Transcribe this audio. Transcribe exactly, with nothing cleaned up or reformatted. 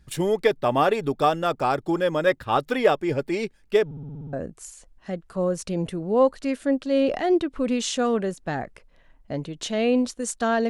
છું કે તમારી દુકાનના કારકુને મને ખાતરી આપી હતી કે had caused him to walk differently and to put his shoulders back and to change the style